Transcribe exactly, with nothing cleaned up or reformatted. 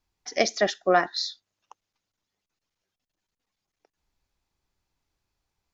extraescolars